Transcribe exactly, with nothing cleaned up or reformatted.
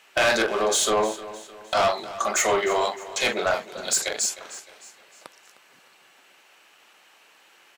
and it will also um, control your table lamp in this case.